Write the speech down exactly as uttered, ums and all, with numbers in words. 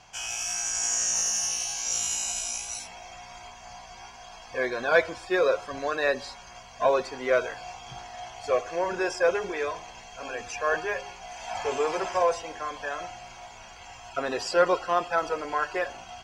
There we go. Now I can feel it from one edge all the way to the other. So I'll come over to this other wheel. I'm going to charge it with a little bit of polishing compound. I mean, there's several compounds on the market.